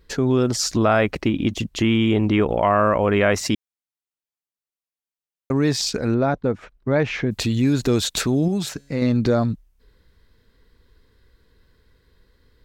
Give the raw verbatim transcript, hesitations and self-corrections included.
tools like the E G G and the O R or the I C? There is a lot of pressure to use those tools, and um,